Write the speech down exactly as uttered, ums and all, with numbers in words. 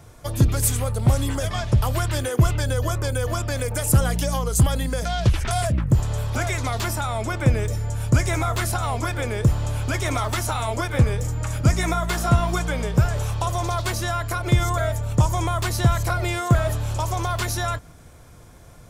Fuck these bitches want the money, man. I'm whipping it, whipping it, whipping it, whipping it. That's how I get all this money, man. Hey. Look at my wrist, how I'm whipping it. Look at my wrist, how I'm whipping it. Look at my wrist, how I'm whipping it. Look at my wrist, how I'm whipping it. Off of my wrist, yeah, I caught me a ref. Off of my wrist, yeah, I caught me a ref. Off of my wrist, yeah, I